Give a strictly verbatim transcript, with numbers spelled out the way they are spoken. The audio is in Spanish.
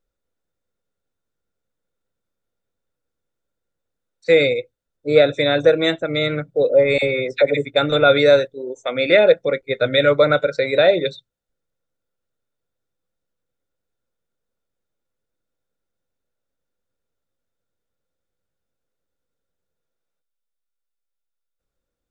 Sí, y al final terminas también eh, sacrificando la vida de tus familiares porque también los van a perseguir a ellos.